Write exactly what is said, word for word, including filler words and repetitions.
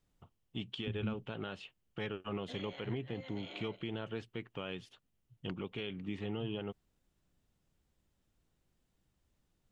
y quiere la Ujú. eutanasia, pero no se lo permiten. ¿Tú qué opinas respecto a esto? Por ejemplo, que él dice, no, yo ya no